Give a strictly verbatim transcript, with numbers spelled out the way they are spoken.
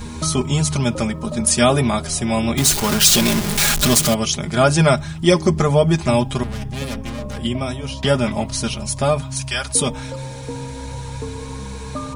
su instrumentalni potencijali maksimalno iskorišćeni. Dostavačna građena, iako je prvobitna autor opredjeljenja bila da ima još jedan opsežan stav, skerco,